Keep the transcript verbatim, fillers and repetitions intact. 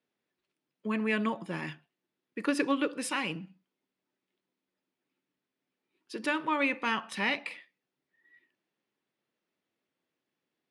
when we are not there, because it will look the same. So don't worry about tech.